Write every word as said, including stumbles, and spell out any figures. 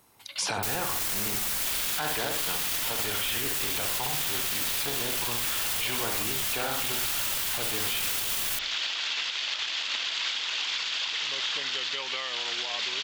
Sa mère, née Agathe Fabergé, est la tante du célèbre joaillier Karl Fabergé. Most things are built are a little wobbly.